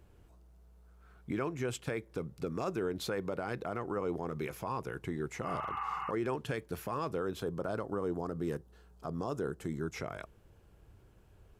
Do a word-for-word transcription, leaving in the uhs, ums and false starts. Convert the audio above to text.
You don't just take the, the mother and say, but I, I don't really want to be a father to your child. Or you don't take the father and say, but I don't really want to be a, a mother to your child.